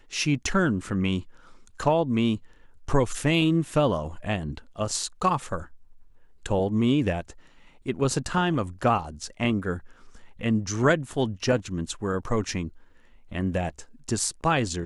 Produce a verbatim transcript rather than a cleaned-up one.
She turned from me, called me profane fellow and a scoffer, told me that it was a time of God's anger, and dreadful judgments were approaching, and that despisers